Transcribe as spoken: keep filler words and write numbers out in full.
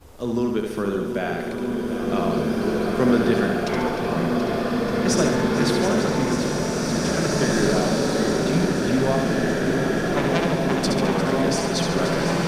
a little bit further back um, from a different. It's like as far as I'm trying to figure it out. Do you, do you often? Someone tell us this record.